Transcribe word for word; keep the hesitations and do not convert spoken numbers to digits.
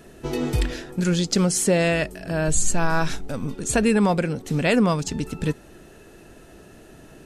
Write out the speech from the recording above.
Družit ćemo se uh, sa, um, sad idemo obrnutim redom, ovo će biti pred